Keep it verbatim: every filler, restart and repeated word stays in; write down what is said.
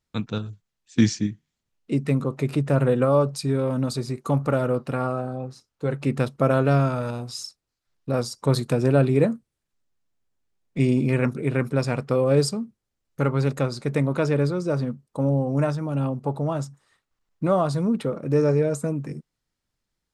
Contado. Sí, sí. Y tengo que quitarle el óxido, no sé si comprar otras tuerquitas para las, las cositas de la lira y, y, reem- y reemplazar todo eso. Pero pues el caso es que tengo que hacer eso desde hace como una semana, un poco más. No, hace mucho, desde hace bastante.